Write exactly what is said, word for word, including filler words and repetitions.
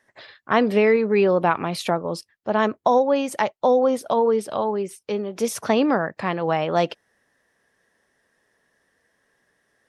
I'm very real about my struggles, but I'm always, I always, always, always in a disclaimer kind of way. Like,